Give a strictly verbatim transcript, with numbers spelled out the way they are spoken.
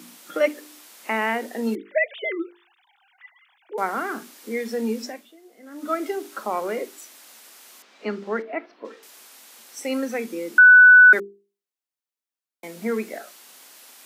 click add a new section. Voila, here's a new section, and I'm going to call it import export. Same as I did. And here we go.